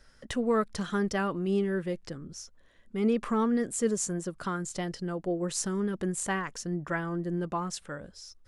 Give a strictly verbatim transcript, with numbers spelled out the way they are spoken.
to work to hunt out meaner victims. Many prominent citizens of Constantinople were sewn up in sacks and drowned in the Bosphorus.